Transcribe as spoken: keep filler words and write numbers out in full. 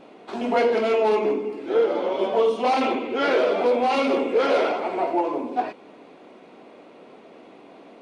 Igbo ekele m unu. Igbo zụanụ. Igbo mụanụ. Amakwa ọnụ.